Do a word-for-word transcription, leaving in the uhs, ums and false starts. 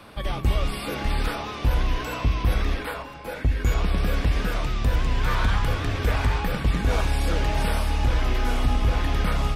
I got